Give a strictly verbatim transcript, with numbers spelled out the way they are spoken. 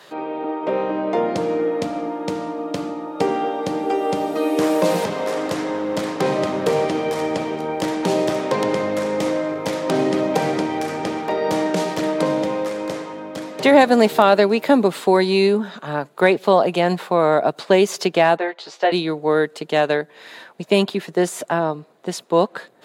Dear Heavenly Father, we come before you, uh, grateful again for a place to gather, to study your word together. We thank you for this um, this book